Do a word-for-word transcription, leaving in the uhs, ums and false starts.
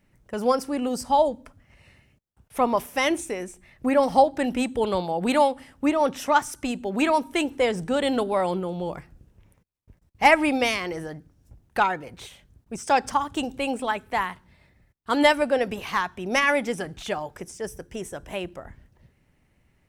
Because once we lose hope from offenses, we don't hope in people no more. We don't, we don't trust people. We don't think there's good in the world no more. Every man is a garbage. We start talking things like that. I'm never going to be happy. Marriage is a joke. It's just a piece of paper.